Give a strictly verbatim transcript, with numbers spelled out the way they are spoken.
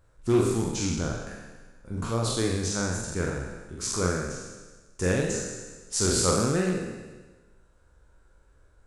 Philip drew back, and clasping his hands together, exclaimed, "Dead? So suddenly?"